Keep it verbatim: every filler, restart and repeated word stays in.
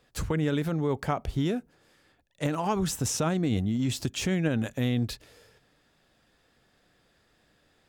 twenty eleven World Cup here. And I was the same, Ian. You used to tune in and